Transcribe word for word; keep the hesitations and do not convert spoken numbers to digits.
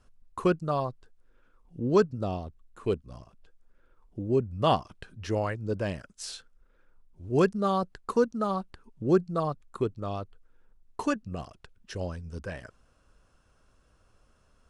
could not, would not, could not, would not join the dance. Would not, could not, would not, could not, could not join the dance.